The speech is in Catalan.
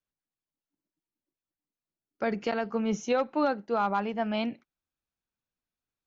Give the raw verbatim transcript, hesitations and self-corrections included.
Perquè la Comissió puga actuar vàlidament,